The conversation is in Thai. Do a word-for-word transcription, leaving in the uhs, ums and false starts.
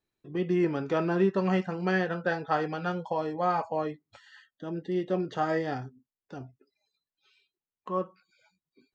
ไม่ดีเหมือนกันนะที่ต้องให้ทั้งแม่ทั้งแตงไทยมานั่งคอยว่าคอยจ้ำจี้จ้ำชัยอะแต่ก็